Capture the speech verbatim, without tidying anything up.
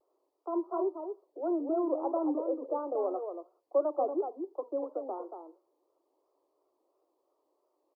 kam hay woni lewru adande e hitande wolof kono kadi ko kewtotano